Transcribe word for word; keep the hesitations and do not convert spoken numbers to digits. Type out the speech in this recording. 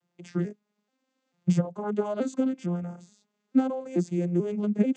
Patriot. Joe Gargala's gonna join us. Not only is he a New England Patriot,